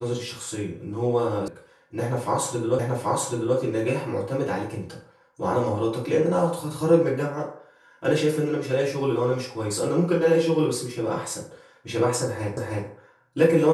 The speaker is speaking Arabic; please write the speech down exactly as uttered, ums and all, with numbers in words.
نظري الشخصية إن هو إن إحنا في عصر دلوقتي إحنا في عصر دلوقتي النجاح مُعتمد عليك أنت، وعلى مهاراتك، لإن أنا هات هاتخرّج من الجامعة أنا شايف إن أنا مش هالاقي شغل لو أنا مش كويس، أنا ممكن ألاقي شغل بس مش هيبقى أحسن، مش هيبقى أحسن حاجة حاجة، لكن لو